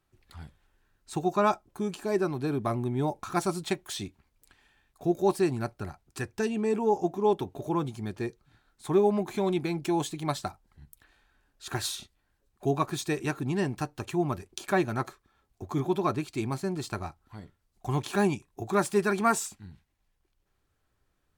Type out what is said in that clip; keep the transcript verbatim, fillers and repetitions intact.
はい、そこから空気階段の出る番組を欠かさずチェックし、高校生になったら絶対にメールを送ろうと心に決めて、それを目標に勉強してきました。しかし合格して約にねん経った今日まで機会がなく送ることができていませんでしたが、はい、この機会に送らせていただきます、うん